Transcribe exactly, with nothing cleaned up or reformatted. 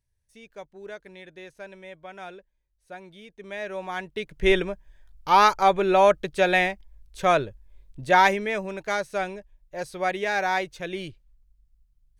ऋषि कपूरक निर्देशनमे बनल सङ्गीतमय romantic film 'आ अब लौट चलें' छल, जाहिमे हुनका सङ्ग ऐश्वर्या राय छलीह।